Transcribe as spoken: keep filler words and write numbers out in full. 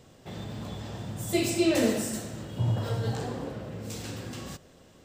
sixty minutes.